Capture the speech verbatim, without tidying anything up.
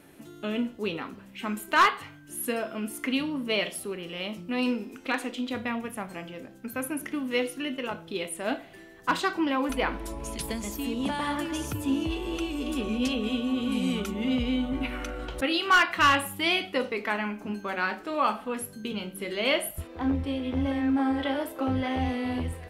în Winamp. Și am stat să îmi scriu versurile. Noi în clasa a cincea abia învățam franceză. Am stat să-mi scriu versurile de la piesă, așa cum le auzeam. Prima casetă pe care am cumpărat-o a fost, bineînțeles, Amintirile mă răscolesc.